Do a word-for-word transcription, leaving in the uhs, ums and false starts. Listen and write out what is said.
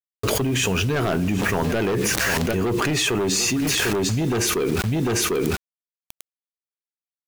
La production générale du plan Dalet est reprise sur le site sur le Bidasweb. Bidasweb.